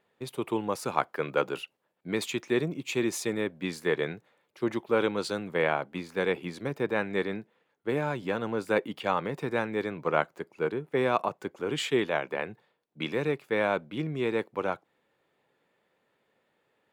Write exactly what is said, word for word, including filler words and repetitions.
tutulması hakkındadır. Mescitlerin içerisini bizlerin, çocuklarımızın veya bizlere hizmet edenlerin veya yanımızda ikamet edenlerin bıraktıkları veya attıkları şeylerden bilerek veya bilmeyerek bırak